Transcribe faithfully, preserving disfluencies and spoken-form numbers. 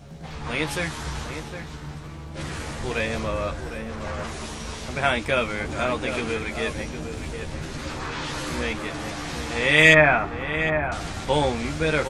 Lancer? Lancer? Pull the ammo up. Pull the ammo up. I'm behind cover. I don't think you'll be able to get me. You ain't getting me. Yeah. Yeah. Boom. You better